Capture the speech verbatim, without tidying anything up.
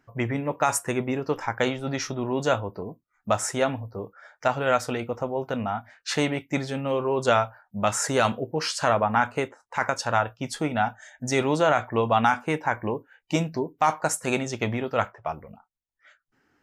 বিভিন্ন কাজ থেকে বিরত থাকাই যদি শুধু রোজা হতো বা সিয়াম হতো, তাহলে রাসূল এই কথা বলতেন না সেই ব্যক্তির জন্য রোজা বা সিয়াম উপোস ছাড়া বা না খেয়ে থাকা ছাড়া আর কিছুই না, যে রোজা রাখলো বা না খেয়ে থাকলো কিন্তু পাপ কাজ থেকে নিজেকে বিরত রাখতে পারলো না।